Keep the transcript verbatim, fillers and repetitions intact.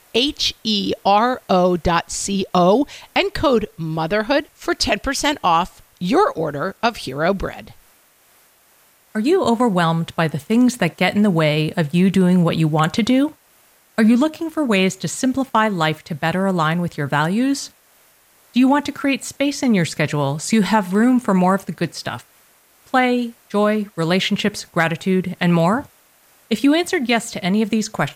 H E R O dot C O and code motherhood for ten percent off your order of Hero Bread. Are you overwhelmed by the things that get in the way of you doing what you want to do? Are you looking for ways to simplify life to better align with your values? Do you want to create space in your schedule so you have room for more of the good stuff? Play, joy, relationships, gratitude, and more? If you answered yes to any of these questions,